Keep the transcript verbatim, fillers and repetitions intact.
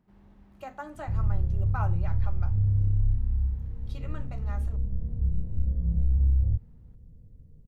แกตั้งใจทำมันจริงหรือเปล่าหรืออยากทำแบบคิดว่ามันเป็นงานสนุก